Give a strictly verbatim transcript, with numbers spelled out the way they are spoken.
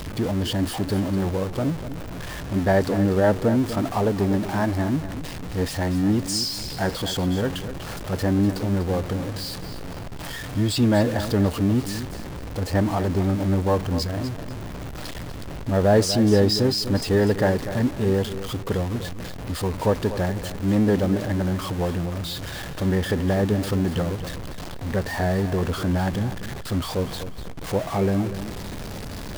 die onder zijn voeten onderworpen. En bij het onderwerpen van alle dingen aan hem heeft hij niets uitgezonderd wat hem niet onderworpen is. Nu zien wij echter nog niet dat hem alle dingen onderworpen zijn. Maar wij zien Jezus met heerlijkheid en eer gekroond, die voor korte tijd minder dan de engelen geworden was, vanwege het lijden van de dood, opdat hij door de genade van God voor allen